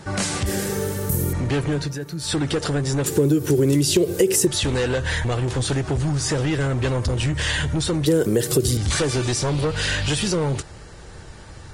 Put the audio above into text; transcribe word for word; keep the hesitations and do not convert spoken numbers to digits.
Bienvenue à toutes et à tous sur le quatre-vingt-dix-neuf point deux pour une émission exceptionnelle. Marion Consolé pour vous servir, hein, bien entendu. Nous sommes bien mercredi treize décembre. Je suis en...